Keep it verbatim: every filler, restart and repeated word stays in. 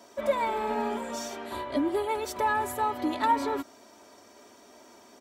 Dich im Licht, das auf die Asche